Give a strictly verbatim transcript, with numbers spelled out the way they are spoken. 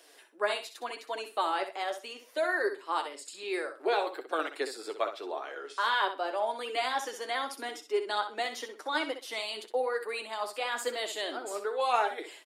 ranked twenty twenty-five as the third hottest year. Well, Copernicus is a bunch of liars. Ah, but only NASA's announcement did not mention climate change or greenhouse gas emissions. I wonder why.